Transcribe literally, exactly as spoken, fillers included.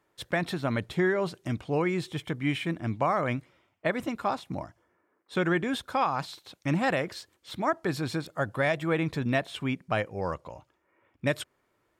expenses on materials, employees, distribution, and borrowing, everything costs more. So to reduce costs and headaches, smart businesses are graduating to NetSuite by Oracle. NetSuite